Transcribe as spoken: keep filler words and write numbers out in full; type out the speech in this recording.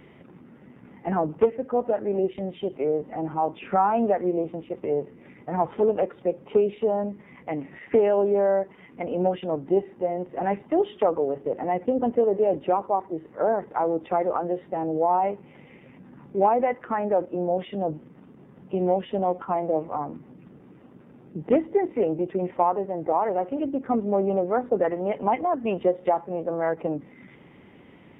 and how difficult that relationship is, and how trying that relationship is, and how full of expectation and failure and emotional distance, and I still struggle with it. And I think until the day I drop off this earth, I will try to understand why why that kind of emotional emotional kind of um, distancing between fathers and daughters. I think it becomes more universal, that it might not be just Japanese American